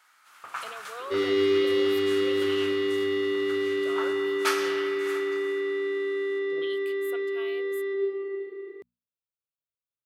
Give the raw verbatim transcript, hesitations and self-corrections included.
In a world that feels really dark and bleak sometimes,